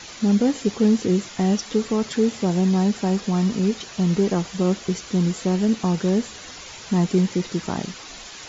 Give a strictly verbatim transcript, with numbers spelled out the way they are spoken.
Number sequence is S two four three seven nine five one H and date of birth is twenty-seventh August nineteen fifty-five.